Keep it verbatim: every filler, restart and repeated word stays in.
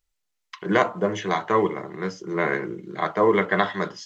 لا ده مش العتاولة، الناس لا، العتاولة كان أحمد